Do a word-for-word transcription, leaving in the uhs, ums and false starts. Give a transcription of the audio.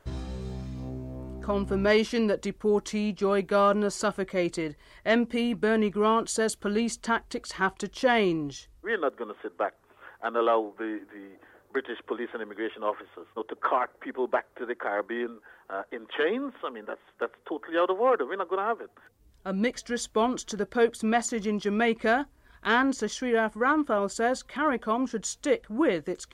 Confirmation that deportee Joy Gardner suffocated. M P Bernie Grant says police tactics have to change. We're not going to sit back and allow the, the British police and immigration officers you know, to cart people back to the Caribbean uh, in chains. I mean, that's, that's totally out of order. We're not going to have it. A mixed response to the Pope's message in Jamaica, and Sir Sriraf Ramphal says CARICOM should stick with its